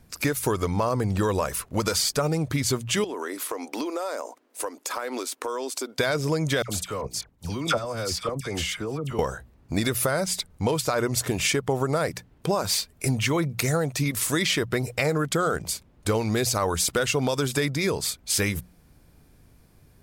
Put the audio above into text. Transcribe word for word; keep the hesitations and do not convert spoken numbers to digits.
Gift for the mom in your life with a stunning piece of jewelry from Blue Nile. From timeless pearls to dazzling gemstones, Blue Nile has something she'll adore. Need it fast? Most items can ship overnight. Plus, enjoy guaranteed free shipping and returns. Don't miss our special Mother's Day deals. Save